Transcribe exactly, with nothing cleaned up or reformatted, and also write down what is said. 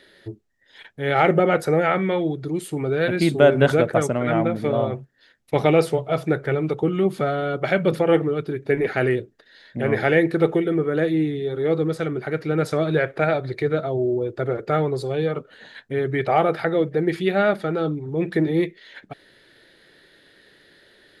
آه، عارف بقى بعد ثانويه عامه ودروس ومدارس اكيد بقى الدخله بتاع ومذاكره ثانويه والكلام ده، عامه ف دي، اه. فخلاص وقفنا الكلام ده كله. فبحب اتفرج من وقت للتاني حاليا. يعني اه. حاليا كده كل ما بلاقي رياضه مثلا من الحاجات اللي انا سواء لعبتها قبل كده او تابعتها وانا صغير، آه، بيتعرض حاجه قدامي فيها، فانا ممكن ايه